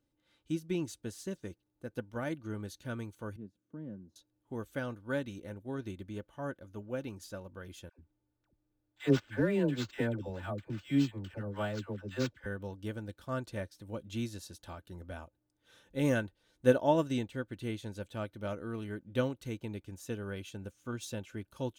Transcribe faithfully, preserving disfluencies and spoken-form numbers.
He's being specific that the bridegroom is coming for his friends who are found ready and worthy to be a part of the wedding celebration. It's very understandable how confusion can arise over this parable given the context of what Jesus is talking about, and that all of the interpretations I've talked about earlier don't take into consideration the first century culture